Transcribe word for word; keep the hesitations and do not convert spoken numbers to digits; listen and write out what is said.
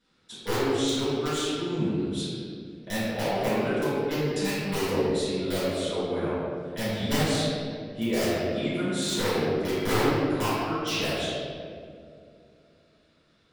Oh, silver spoons, and all the little intangibles he loved so well. And yes, he had even sold the old copper chest.